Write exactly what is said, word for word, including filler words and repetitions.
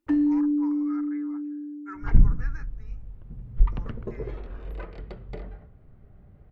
corto arriba. Pero me acordé de ti porque